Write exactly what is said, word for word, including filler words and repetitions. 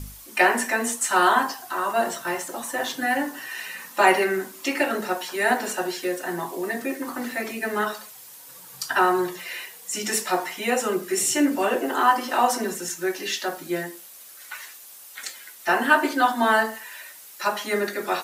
ganz, ganz zart, aber es reißt auch sehr schnell. Bei dem dickeren Papier, das habe ich hier jetzt einmal ohne Blütenkonfetti gemacht, ähm, sieht das Papier so ein bisschen wolkenartig aus und es ist wirklich stabil. Dann habe ich nochmal Papier mitgebracht,